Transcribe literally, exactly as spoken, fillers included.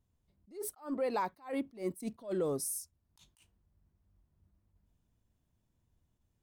Dis umbrella carry plenty colours